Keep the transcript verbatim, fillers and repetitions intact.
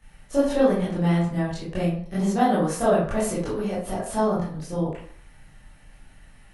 So thrilling had the man's narrative been, and his manner was so impressive that we had sat silent and absorbed.